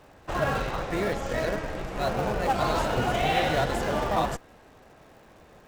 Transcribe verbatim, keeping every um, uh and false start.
Beer is better, but I don't like others. Maybe others have cost.